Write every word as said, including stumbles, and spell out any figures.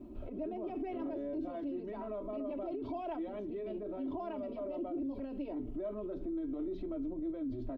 Δεν με ενδιαφέρει αν θα ζητήσει ο ΣΥΡΙΖΑ. Με ενδιαφέρει η χώρα μου. Η χώρα με ενδιαφέρει, η δημοκρατία. Παίρνοντας την εντολή σχηματισμού κυβέρνησης.